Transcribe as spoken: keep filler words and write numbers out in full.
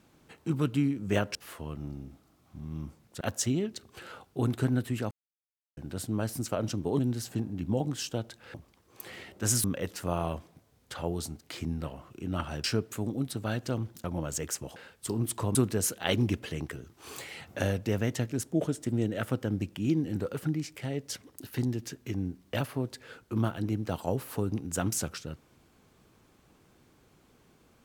über die Wert von hm, erzählt und können natürlich auch, das sind meistens Veranstaltungen bei uns, das finden die morgens statt. Das ist um etwa tausend Kinder innerhalb Schöpfung und so weiter, sagen wir mal sechs Wochen. Zu uns kommt so das Eingeplänkel. Äh, der Welttag des Buches, den wir in Erfurt dann begehen, in der Öffentlichkeit, findet in Erfurt immer an dem darauffolgenden Samstag statt.